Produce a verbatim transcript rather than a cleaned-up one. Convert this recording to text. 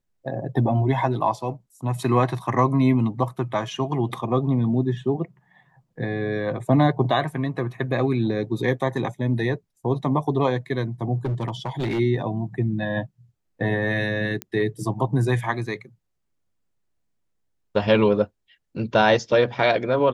آه، تبقى مريحة للأعصاب، في نفس الوقت تخرجني من الضغط بتاع الشغل وتخرجني من مود الشغل. آه، فأنا كنت عارف إن أنت بتحب قوي الجزئية بتاعت الأفلام ديت، فقلت أما آخد رأيك كده، أنت ممكن ترشح لي إيه، أو ممكن آه، آه، ت- تظبطني إزاي في حاجة زي كده. ده حلو ده. انت عايز طيب حاجة أجنبي